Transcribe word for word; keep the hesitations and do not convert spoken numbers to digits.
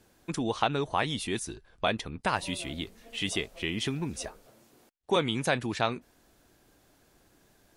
帮助寒门华裔学子完成大学学业，实现人生梦想。冠名赞助商。